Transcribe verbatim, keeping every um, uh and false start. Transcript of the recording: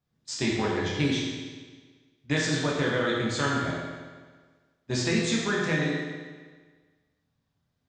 State Board of Education. This is what they're very concerned about. The state superintendent